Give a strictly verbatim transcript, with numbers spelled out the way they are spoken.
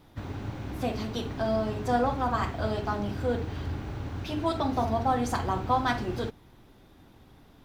เศรษฐกิจเอ่ยเจอโรคระบาดเอ่ยตอนนี้คือพี่พูดตรงๆว่าบริษัทเราก็มาถึงจุด